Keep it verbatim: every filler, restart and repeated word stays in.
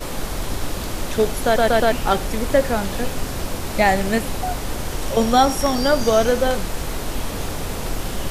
Çok saçma aktivite kanka. Yani mesela ondan sonra bu arada